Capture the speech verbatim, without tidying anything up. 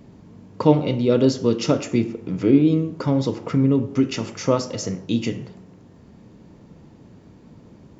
Kong and the others were charged with varying counts of criminal breach of trust as an agent